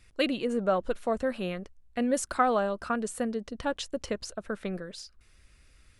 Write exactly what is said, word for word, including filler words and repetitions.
Lady Isabel put forth her hand, and Miss Carlyle condescended to touch the tips of her fingers.